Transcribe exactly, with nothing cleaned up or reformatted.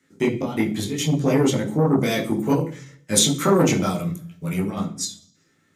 big-bodied position players and a quarterback who, quote, has some courage about him when he runs.